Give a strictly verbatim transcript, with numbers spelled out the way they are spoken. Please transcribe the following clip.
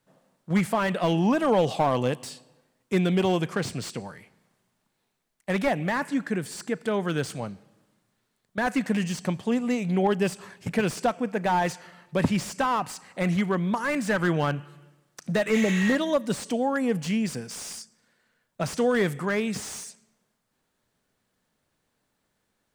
we find a literal harlot in the middle of the Christmas story. And again, Matthew could have skipped over this one. Matthew could have just completely ignored this. He could have stuck with the guys, but he stops and he reminds everyone that in the middle of the story of Jesus, a story of grace,